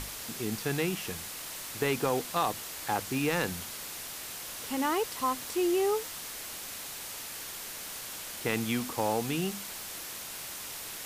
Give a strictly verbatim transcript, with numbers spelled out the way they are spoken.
Intonation. They go up at the end. Can I talk to you? Can you call me?